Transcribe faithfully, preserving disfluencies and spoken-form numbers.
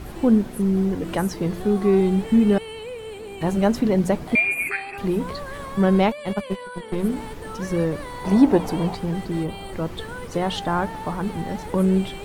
Hunden, mit ganz vielen Vögeln, Hühnern. Da sind ganz viele Insekten gepflegt. Und man merkt einfach durch den Film diese Liebe zu den Tieren, die dort sehr stark vorhanden ist. Und